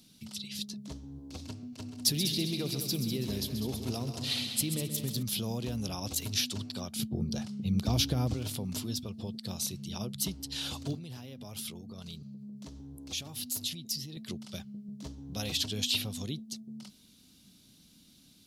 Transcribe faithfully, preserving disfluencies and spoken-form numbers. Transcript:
betrifft. Zur Einstimmung also zu mir, da ist mir hochbelangt, sind wir jetzt mit dem Florian Ratz in Stuttgart verbunden. Im Gastgeber vom Fußball-Podcast «Seit die Halbzeit». Und wir haben ein paar Fragen an ihn. Schafft es die Schweiz aus ihrer Gruppe? Wer ist der grösste Favorit?